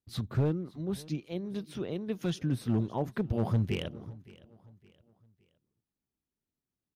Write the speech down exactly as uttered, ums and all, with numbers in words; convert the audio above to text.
zu können, muss die Ende-zu-Ende-Verschlüsselung aufgebrochen werden.